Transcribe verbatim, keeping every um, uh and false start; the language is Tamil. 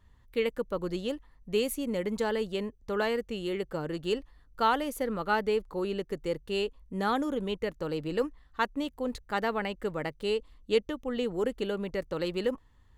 கிழக்குப் பகுதியில் தேசிய நெடுஞ்சாலை எண் தொள்ளாயிரத்து ஏழுக்கு அருகில், காலேசர் மகாதேவ் கோயிலுக்குத் தெற்கே நானூறு மீட்டர் தொலைவிலும், ஹத்னி குண்ட் கதவணைக்கு வடக்கே எட்டு புள்ளி ஒன்று கிலோமீட்டர் தொலைவிலும்